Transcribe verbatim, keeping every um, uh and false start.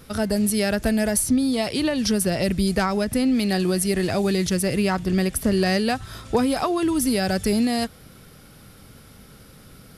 غدا زيارة رسمية إلى الجزائر بدعوة من الوزير الأول الجزائري عبد الملك سلال، وهي أول زيارة